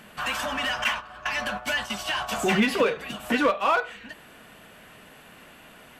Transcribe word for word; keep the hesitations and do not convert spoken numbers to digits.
Well, he's what? He's what? Uh,